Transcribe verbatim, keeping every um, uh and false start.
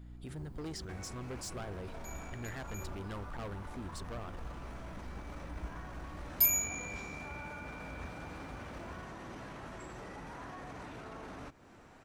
Even the policemen slumbered slyly, and there happened to be no prowling thieves abroad.